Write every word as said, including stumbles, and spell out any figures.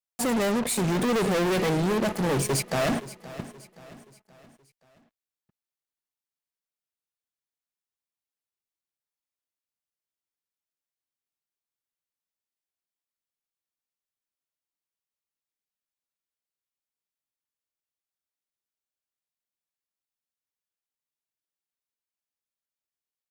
선생님은 혹시 유도를 배우게 된 이유 같은 거 있으실까요?